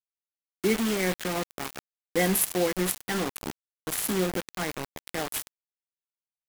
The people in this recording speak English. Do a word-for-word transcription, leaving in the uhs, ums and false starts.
Didier Drogba then scored his penalty to seal the title for Chelsea.